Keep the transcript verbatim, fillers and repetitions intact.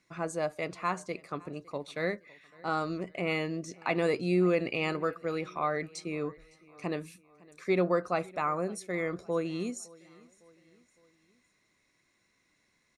has a fantastic company culture. Um, and I know that you and Anne work really hard to kind of create a work-life balance for your employees.